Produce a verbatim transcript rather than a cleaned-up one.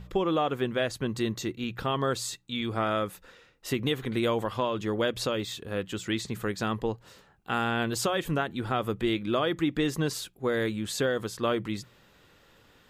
put a lot of investment into e-commerce. You have significantly overhauled your website uh, just recently, for example. And aside from that, you have a big library business where you service libraries.